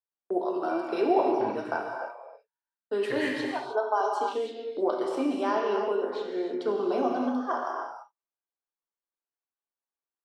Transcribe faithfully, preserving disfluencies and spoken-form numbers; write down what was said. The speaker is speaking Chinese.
我们给我们的一个反馈。对，所以这确实。样子的话，其实我的心理压力或者是就没有那么大了。